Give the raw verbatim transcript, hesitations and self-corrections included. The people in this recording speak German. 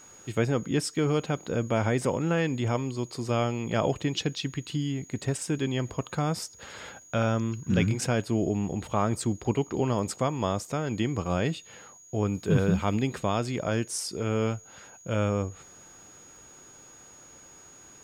Ich weiß nicht, ob ihr es gehört habt, äh, bei Heise Online, die haben sozusagen ja auch den ChatGPT getestet in ihrem Podcast. Ähm, mhm. Da ging es halt so um, um Fragen zu Product-Owner und Scrum Master in dem Bereich und äh, mhm. haben den quasi als äh, äh,